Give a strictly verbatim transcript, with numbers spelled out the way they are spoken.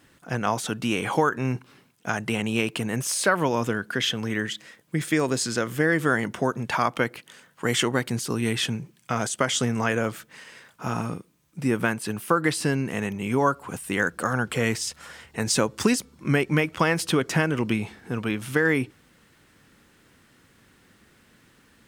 and also D A Horton, uh, Danny Akin, and several other Christian leaders. We feel this is a very, very important topic, racial reconciliation, uh, especially in light of uh, the events in Ferguson and in New York with the Eric Garner case. And so please make make plans to attend. It'll be it'll be very